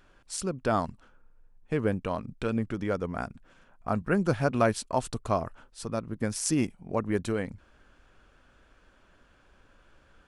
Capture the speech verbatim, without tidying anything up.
"Slip down," he went on, turning to the other man, "and bring the headlights off the car so that we can see what we are doing."